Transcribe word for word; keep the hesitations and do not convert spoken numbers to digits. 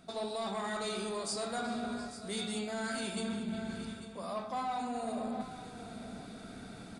صلى الله عليه وسلم بدمائهم وأقاموا